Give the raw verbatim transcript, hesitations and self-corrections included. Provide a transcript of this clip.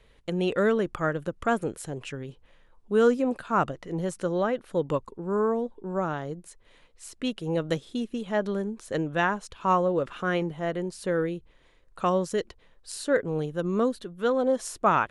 In the early part of the present century, William Cobbett, in his delightful book Rural Rides, speaking of the heathy headlands and vast hollow of Hindhead in Surrey, calls it certainly the most villainous spot